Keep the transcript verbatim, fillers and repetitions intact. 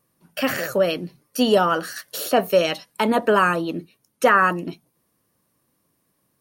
Cychwyn, diolch, llyfr, yn y blaen, dan.